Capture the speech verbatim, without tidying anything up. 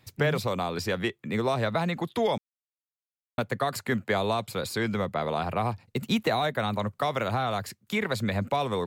persoonallisia vi, niin lahjoja. Vähän niin kuin tuo, että kaksikymppiä on lapselle syntymäpäivälahjan raha. Että itse aikana antanut kaverille hääläksi kirvesmiehen palvelun